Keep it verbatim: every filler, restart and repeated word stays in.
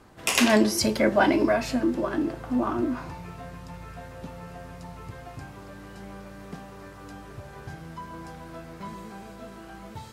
And then just take your blending brush and blend along.